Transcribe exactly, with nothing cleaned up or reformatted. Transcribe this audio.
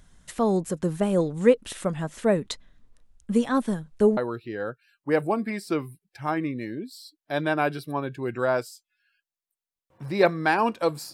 folds of the veil ripped from her throat. The other, the... Why we're here. We have one piece of tiny news, and then I just wanted to address the amount of